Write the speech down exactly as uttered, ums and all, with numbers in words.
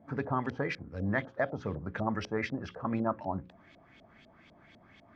for the conversation. The next episode of the conversation is coming up on